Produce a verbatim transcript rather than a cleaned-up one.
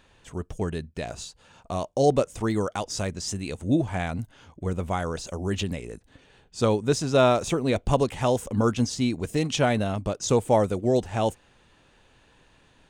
reported deaths. Uh, all but three were outside the city of Wuhan, where the virus originated. So this is a, certainly a public health emergency within China, but so far the World Health